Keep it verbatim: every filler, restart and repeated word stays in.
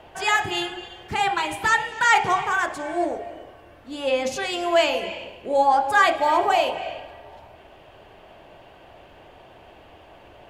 家庭可以买三代同堂的祖物，也是因为我在国会